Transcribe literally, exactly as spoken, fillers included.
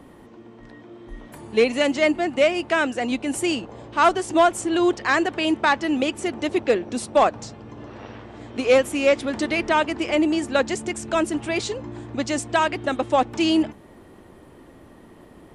Ladies and gentlemen, there he comes, and you can see how the small salute and the paint pattern makes it difficult to spot. The L C H will today target the enemy's logistics concentration, which is target number fourteen.